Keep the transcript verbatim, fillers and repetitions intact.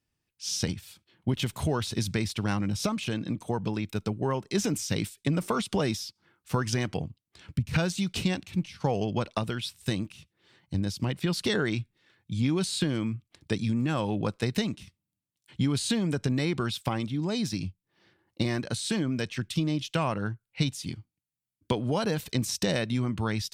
safe, which of course is based around an assumption and core belief that the world isn't safe in the first place. For example, because you can't control what others think, and this might feel scary, you assume that you know what they think. You assume that the neighbors find you lazy and assume that your teenage daughter hates you. But what if instead you embraced